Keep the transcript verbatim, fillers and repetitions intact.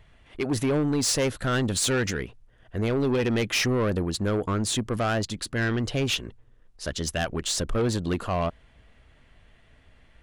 It was the only safe kind of surgery, and the only way to make sure there was no unsupervised experimentation, such as that which supposedly caused